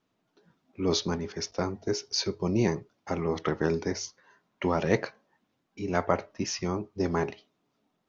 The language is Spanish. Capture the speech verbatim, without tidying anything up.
Los manifestantes se oponían a los rebeldes tuareg y la partición de Malí.